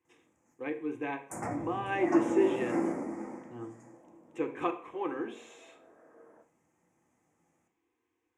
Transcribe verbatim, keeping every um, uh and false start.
right, was that my decision um, to cut corners